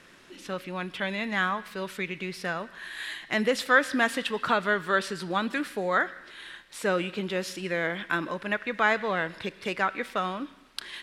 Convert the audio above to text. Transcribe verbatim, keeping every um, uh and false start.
So if you want to turn there now, feel free to do so. And this first message will cover verses one through four. So you can just either um, open up your Bible or pick, take out your phone.